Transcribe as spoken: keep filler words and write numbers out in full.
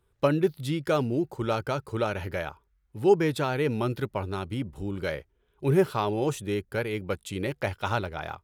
پنڈت جی کا منہ کھلا کا کھلا رہ گیا، وہ بے چارے منتر پڑھنا بھی بھول گئے، انہیں خاموش دیکھ کر ایک بچی نے قہقہہ لگایا۔